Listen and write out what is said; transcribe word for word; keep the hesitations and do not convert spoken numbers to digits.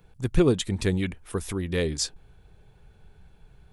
The pillage continued for three days.